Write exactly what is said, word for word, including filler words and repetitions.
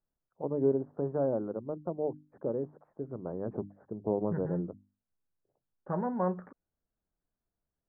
Ona göre de stajı ayarlarım. Ben tam o küçük araya sıkıştırırım ben ya. Çok sıkıntı olmaz Hı hı. herhalde. Tamam, mantıklı.